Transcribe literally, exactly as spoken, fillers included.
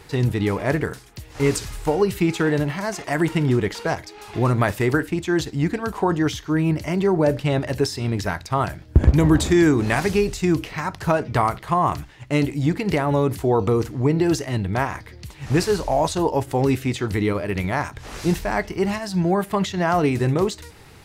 in Video Editor. It's fully featured and it has everything you would expect. One of my favorite features, you can record your screen and your webcam at the same exact time. Number two, navigate to CapCut dot com, and you can download for both Windows and Mac. This is also a fully featured video editing app. In fact, it has more functionality than most